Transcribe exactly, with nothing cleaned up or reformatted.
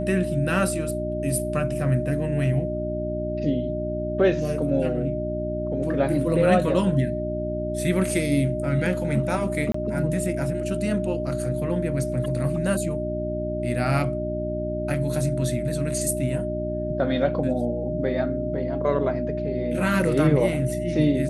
del gimnasio es, es prácticamente algo nuevo. Sí, pues no, como, como por, que la gente por lo menos vaya. En Colombia. Sí, porque a mí me han comentado que antes, hace mucho tiempo, acá en Colombia, pues para encontrar un gimnasio era algo casi imposible, eso no existía. También era como, veían, veían raro la gente que, raro que también, iba. Sí, sí,